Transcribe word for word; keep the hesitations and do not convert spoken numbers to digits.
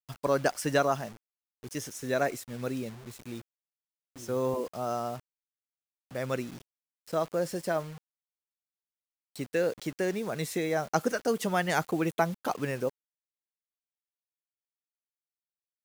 produk sejarah kan, which is sejarah is memory kan basically. So uh, memory. So aku rasa macam kita kita ni manusia yang aku tak tahu macam mana aku boleh tangkap benda tu.